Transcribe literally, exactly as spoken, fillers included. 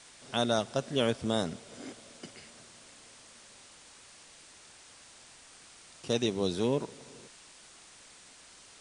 على قتل عثمان، كذب وزور